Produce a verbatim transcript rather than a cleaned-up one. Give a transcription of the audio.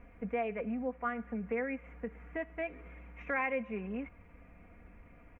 today that you will find some very specific strategies